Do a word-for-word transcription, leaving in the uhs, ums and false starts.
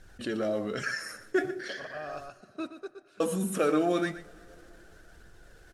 Gel abi. Asıl Saruman'ın